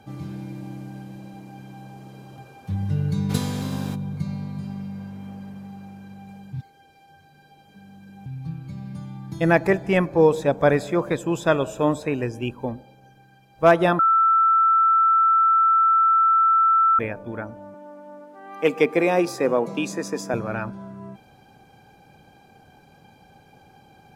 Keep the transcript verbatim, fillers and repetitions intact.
En aquel tiempo se apareció Jesús a los once y les dijo: Vayan criatura. El que crea y se bautice se salvará,